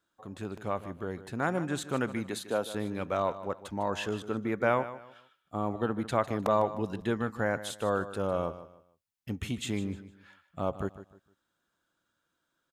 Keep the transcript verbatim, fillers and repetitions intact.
Welcome to the coffee break. Tonight I'm just going to be discussing about what tomorrow's show is going to be about. Uh, we're going to be talking about, will the Democrats start uh, impeaching uh,